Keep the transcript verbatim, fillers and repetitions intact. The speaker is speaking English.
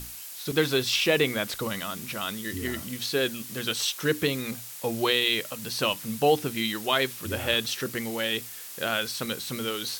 So there's a shedding that's going on, John. You're, yeah. you're, you've said there's a stripping away of the self, and both of you, your wife or the yeah. head, stripping away uh, some of some of those